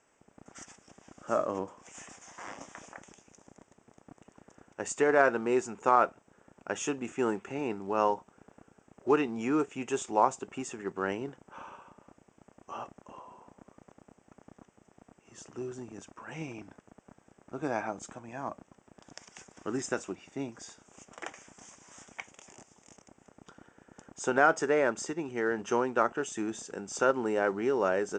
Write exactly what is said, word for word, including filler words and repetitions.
Uh-oh. I stared at it amazed and thought, I should be feeling pain. Well, wouldn't you if you just lost a piece of your brain? Uh-oh. He's losing his brain. Look at that, how it's coming out. Or at least that's what he thinks. So now today I'm sitting here enjoying Doctor Seuss, and suddenly I realize